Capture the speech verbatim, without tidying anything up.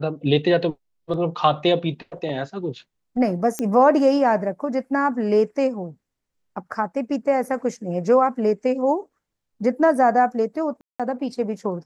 मतलब लेते जाते हो, मतलब खाते या पीते हैं ऐसा कुछ? नहीं, बस वर्ड यही याद रखो, जितना आप लेते हो। अब खाते पीते ऐसा कुछ नहीं है, जो आप लेते हो, जितना ज्यादा आप लेते हो उतना ज्यादा पीछे भी छोड़ते